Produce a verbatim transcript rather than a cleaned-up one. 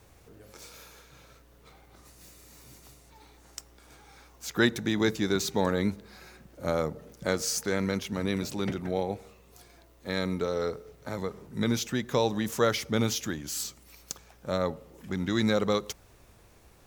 It's great to be with you this morning. Uh, as Stan mentioned, my name is Lyndon Wall, and uh, I have a ministry called Refresh Ministries. Uh, we've been doing that about